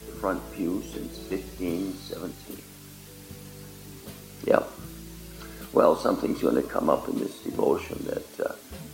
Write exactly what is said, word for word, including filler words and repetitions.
the front pew since fifteen seventeen. Yep. Well, something's going to come up in this devotion that uh,